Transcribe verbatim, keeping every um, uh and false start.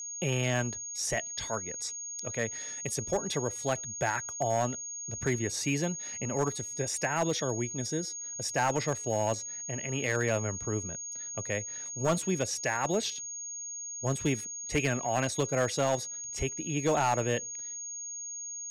and set targets. Okay, it's important to reflect back on the previous season in order to establish our weaknesses, establish our flaws, and any area of improvement. Okay, once we've established, once we've taken an honest look at ourselves, take the ego out of it,